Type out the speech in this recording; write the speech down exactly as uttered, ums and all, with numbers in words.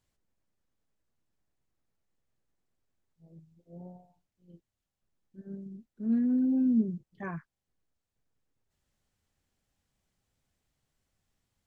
โอ้อืมอืมค่ะ